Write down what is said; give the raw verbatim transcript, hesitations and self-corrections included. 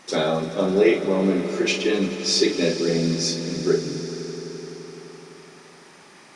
found on late Roman Christian signet rings in Britain.